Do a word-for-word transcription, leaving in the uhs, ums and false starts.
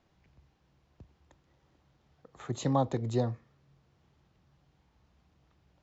фатима ты где